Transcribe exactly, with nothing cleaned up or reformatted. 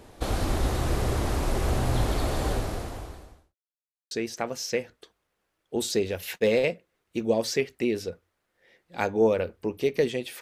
Você estava certo. Ou seja, fé igual certeza. Agora, por que que a gente